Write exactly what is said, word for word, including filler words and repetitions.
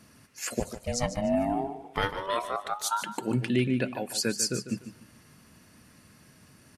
Frucht grundlegende Aufsätze und